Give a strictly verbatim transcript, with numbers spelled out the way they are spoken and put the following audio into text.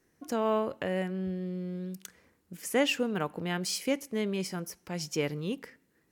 to ym, w zeszłym roku miałam świetny miesiąc październik.